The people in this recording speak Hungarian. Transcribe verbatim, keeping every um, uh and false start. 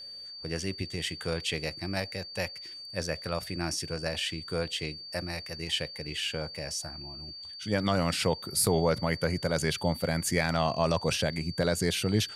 hogy az építési költségek emelkedtek, ezekkel a finanszírozási költség emelkedésekkel is kell számolnunk. És ugye nagyon sok szó volt ma itt a hitelezés konferencián a, a lakossági hitelezésről is.